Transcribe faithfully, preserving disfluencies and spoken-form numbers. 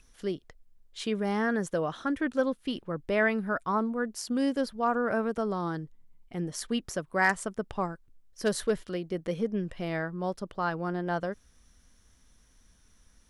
fleet. She ran as though a hundred little feet were bearing her onward, smooth as water over the lawn and the sweeps of grass of the park. So swiftly did the hidden pair multiply one another